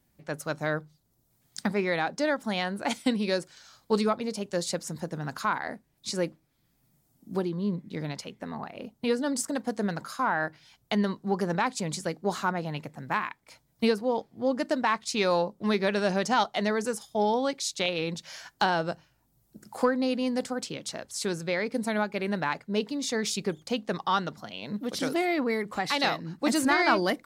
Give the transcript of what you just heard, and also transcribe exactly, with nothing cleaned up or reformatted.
that's with her. I figured out dinner plans. And he goes, well, do you want me to take those chips and put them in the car? She's like, what do you mean you're going to take them away? And he goes, no, I'm just going to put them in the car and then we'll get them back to you. And she's like, well, how am I going to get them back? And he goes, well, we'll get them back to you when we go to the hotel. And there was this whole exchange of coordinating the tortilla chips. She was very concerned about getting them back, making sure she could take them on the plane. Which, which is a very weird question. I know. Which it's is not very, a liquid.